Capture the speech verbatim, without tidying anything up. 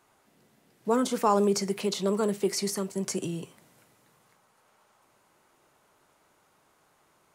Why don't you follow me to the kitchen? I'm gonna fix you something to eat.